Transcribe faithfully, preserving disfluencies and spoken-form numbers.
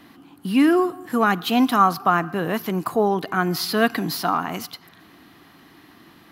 You who are Gentiles by birth and called uncircumcised,